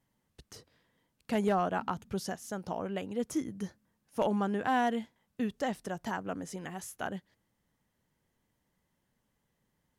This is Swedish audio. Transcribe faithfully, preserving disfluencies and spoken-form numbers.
kan göra att processen tar längre tid. För om man nu är ute efter att tävla med sina hästar,